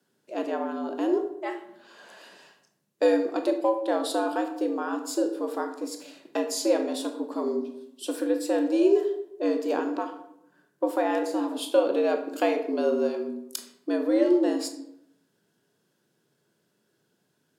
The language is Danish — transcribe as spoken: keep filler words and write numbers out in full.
at jeg var noget andet. Ja. Øhm, og det brugte jeg jo så rigtig meget tid på faktisk, at se om jeg så kunne komme selvfølgelig til at ligne øh, de andre. Hvorfor jeg altid har forstået det der begreb med, øh, med realness.